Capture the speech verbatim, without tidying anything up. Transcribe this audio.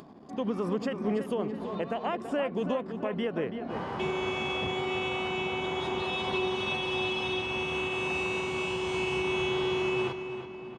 чтобы зазвучать в унисон. Это акция «Гудок Победы».